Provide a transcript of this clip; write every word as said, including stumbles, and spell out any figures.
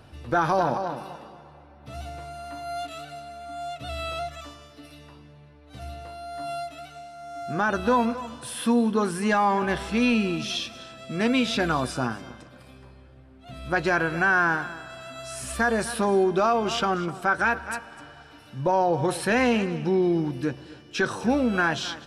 بها مردم سود و زیان خویش نمی شناسند، وگرنه سر سوداشان فقط با حسین بود که خونش